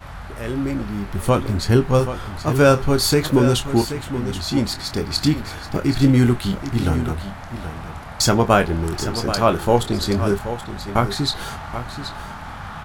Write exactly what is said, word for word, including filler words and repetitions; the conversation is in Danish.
almindelige befolkningshelbred og været på et seks måneders kurs i medicinsk statistik og epidemiologi i London. I samarbejde med den centrale forskningsenhed Praksis